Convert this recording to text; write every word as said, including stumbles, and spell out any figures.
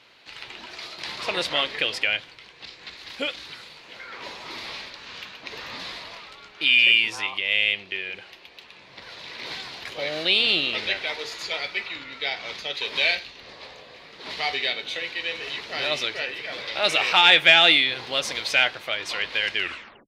Summon this monk, kill this guy. Huh. Easy game, dude. Clean. I think that was. I think you, you got a touch of death. You probably got a trinket in it. You probably, that was, you a, probably, you got a, that was a high value blessing of sacrifice right there, dude.